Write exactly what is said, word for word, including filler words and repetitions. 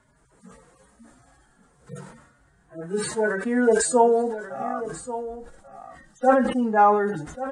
And this sweater here that's sold, uh, sold, seventeen dollars.